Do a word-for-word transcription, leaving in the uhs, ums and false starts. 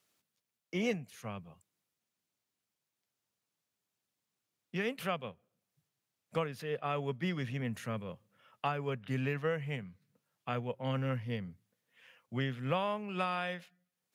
In trouble. You're in trouble. God is saying, I will be with him in trouble. I will deliver him. I will honor him. With long life